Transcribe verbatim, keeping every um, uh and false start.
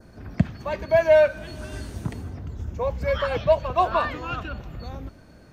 Zweite Bälle! Top, Nogmaal, nogmaal!